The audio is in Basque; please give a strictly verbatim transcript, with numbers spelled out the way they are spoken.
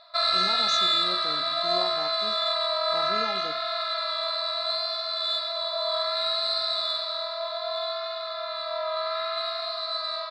helarazi dieten diadatik herrialde